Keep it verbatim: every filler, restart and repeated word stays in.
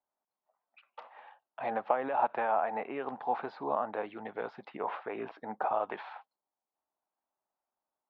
Eine Weile hatte er eine Ehrenprofessur an der University of Wales in Cardiff.